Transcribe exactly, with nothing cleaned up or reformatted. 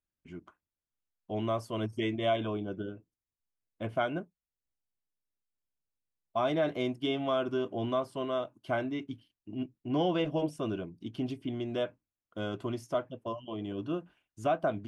Çocuk. Ondan sonra Zendaya ile oynadı. Efendim? Aynen Endgame vardı. Ondan sonra kendi ik- No Way Home sanırım. İkinci filminde e, Tony Stark'la falan oynuyordu. Zaten